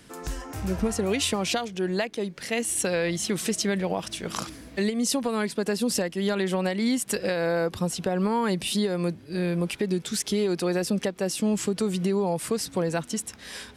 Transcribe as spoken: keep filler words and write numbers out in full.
Donc moi c'est Laurie, je suis en charge de l'accueil presse euh, ici au Festival du Roi Arthur. L'émission pendant l'exploitation, c'est accueillir les journalistes euh, principalement et puis euh, m'occuper de tout ce qui est autorisation de captation, photo, vidéo en fausse pour les artistes.